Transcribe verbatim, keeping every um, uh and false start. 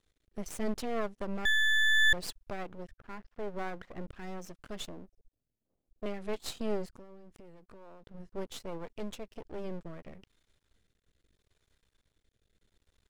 The center of the marble was spread with costly rugs and piles of cushions, their rich hues glowing through the gold with which they were intricately embroidered.